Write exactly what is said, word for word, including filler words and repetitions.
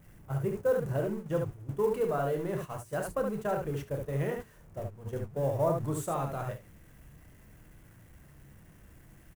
अधिकतर धर्म जब भूतों के बारे में हास्यास्पद विचार पेश करते हैं तब मुझे बहुत गुस्सा आता है।